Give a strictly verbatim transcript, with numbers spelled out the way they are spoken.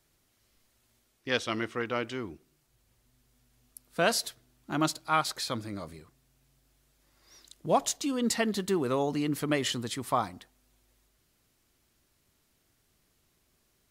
Yes, I'm afraid I do. First, I must ask something of you. What do you intend to do with all the information that you find?